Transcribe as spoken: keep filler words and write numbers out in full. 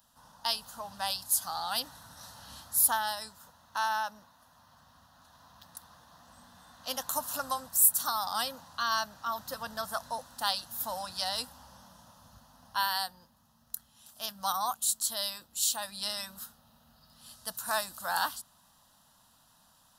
April, May time. So um, in a couple of months' time, um, I'll do another update for you um, in March to show you the progress.